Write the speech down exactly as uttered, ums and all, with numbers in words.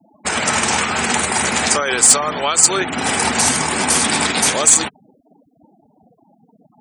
Try his son, Wesley. Wesley.